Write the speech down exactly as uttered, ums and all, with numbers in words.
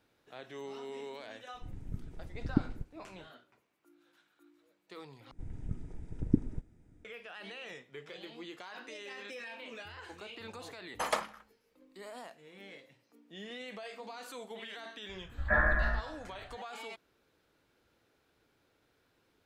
Aduh. Afiq kata, tengok ni. Tengok ni. Dekat mana? Dekat dia punya katil. Katil aku lah. Kau katil kau sekali? Ya. Eh. Ih, baik kau basuh kau punya katil ni. Aku tak tahu baik kau basuh.